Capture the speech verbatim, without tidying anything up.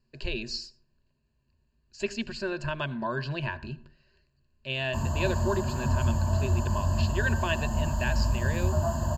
the case, sixty percent of the time I'm marginally happy, and the other forty percent of the time I'm completely demolished. And you're going to find that in that scenario,